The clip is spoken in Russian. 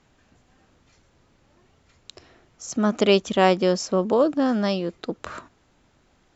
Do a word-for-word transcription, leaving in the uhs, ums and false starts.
смотреть радио свобода на ютуб